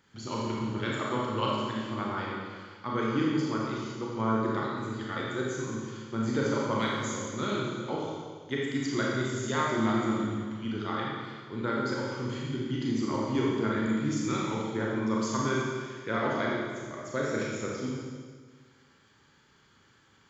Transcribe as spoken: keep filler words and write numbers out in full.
Bisschen auch so 'ne Konferenz abläuft, dann läuft das eigentlich von allein. Aber hier muss man echt noch mal Gedanken sich reinsetzen und man sieht das ja auch bei Microsoft, ne? Auch jetzt geht's vielleicht nächstes Jahr so langsam in die Hybride rein und da gibt's ja auch schon viele Meetings und auch wir unter M V Ps, ne? Auch wir hatten in unserem Summit ja auch eine zwei Sessions dazu.